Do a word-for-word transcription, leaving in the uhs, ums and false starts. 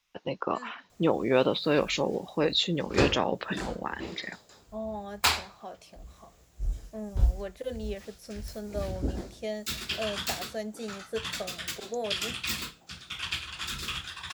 那个纽约的，所以有时候我会去纽约找我朋友玩，这样。哦，挺好，挺好。嗯，我这里也是村村的，我明天呃打算进一次城，不过我就